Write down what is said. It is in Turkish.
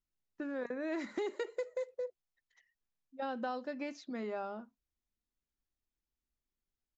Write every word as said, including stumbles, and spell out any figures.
Değil mi? Değil mi? Ya dalga geçme ya.